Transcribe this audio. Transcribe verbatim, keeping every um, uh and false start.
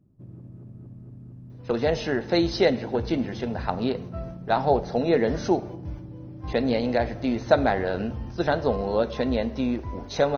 首先是非限制或禁止性的行业，然后从业人数全年应该是低于三百人，资产总额全年低于五千万。